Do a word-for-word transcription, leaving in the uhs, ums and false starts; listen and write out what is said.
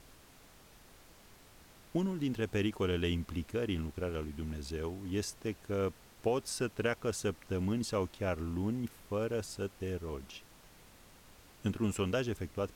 Unul dintre pericolele implicării în lucrarea lui Dumnezeu este că pot să treacă săptămâni sau chiar luni fără să te rogi. Într-un sondaj efectuat